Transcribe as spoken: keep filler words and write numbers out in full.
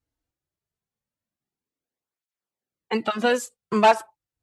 Entonces, vas